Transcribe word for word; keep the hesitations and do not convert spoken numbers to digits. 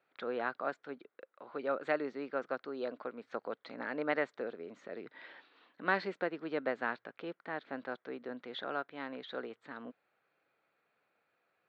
lekapcsolják azt, hogy, hogy az előző igazgató ilyenkor mit szokott csinálni, mert ez törvényszerű. Másrészt pedig ugye bezárt a képtár fenntartói döntés alapján, és a létszámú